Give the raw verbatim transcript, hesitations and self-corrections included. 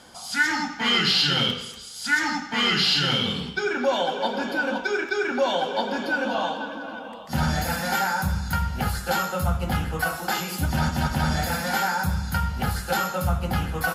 Super Show, Super Show. Turbo op de turbo, turbo op de turbo. Next to the fucking people that would